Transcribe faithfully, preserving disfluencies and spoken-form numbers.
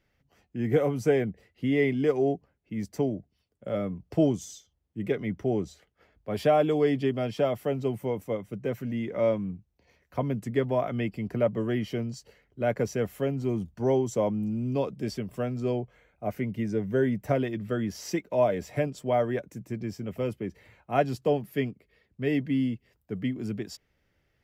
You get what I'm saying? He ain't little, he's tall. Um, pause. You get me? Pause. But shout out Lil A J, man. Shout out Friendzone for, for, for definitely um, coming together and making collaborations. Like I said, Friendzone's bro, so I'm not dissing Friendzone. I think he's a very talented, very sick artist. Hence why I reacted to this in the first place. I just don't think maybe the beat was a bit...